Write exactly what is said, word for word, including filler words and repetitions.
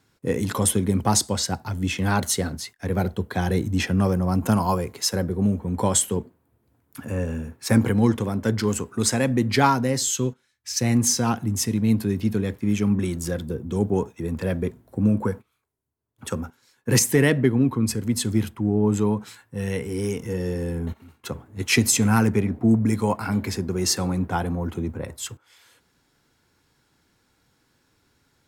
ehm, il costo del Game Pass possa avvicinarsi, anzi arrivare a toccare i diciannove e novantanove, che sarebbe comunque un costo ehm, sempre molto vantaggioso. Lo sarebbe già adesso senza l'inserimento dei titoli Activision Blizzard, dopo diventerebbe comunque, insomma, resterebbe comunque un servizio virtuoso eh, e eh, insomma, eccezionale per il pubblico, anche se dovesse aumentare molto di prezzo.